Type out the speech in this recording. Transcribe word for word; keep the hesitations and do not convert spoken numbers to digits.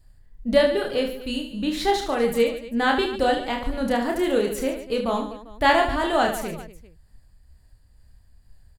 WFP বিশ্বাস করে যে নাবিকদল এখনও জাহাজে রয়েছে এবং তারা ভাল আছে।